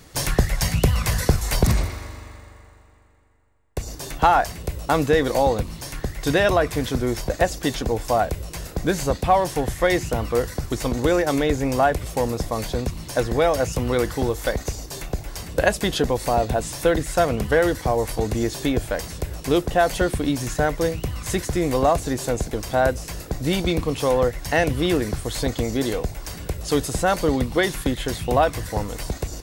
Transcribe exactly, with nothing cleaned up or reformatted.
Hi, I'm David Olin. Today I'd like to introduce the S P five five five. This is a powerful phrase sampler with some really amazing live performance functions as well as some really cool effects. The S P five five five has thirty-seven very powerful D S P effects, loop capture for easy sampling, sixteen velocity sensitive pads, D-beam controller and V-Link for syncing video. So it's a sampler with great features for live performance.